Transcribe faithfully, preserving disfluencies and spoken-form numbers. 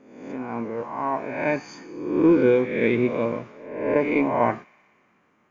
number R S working hard.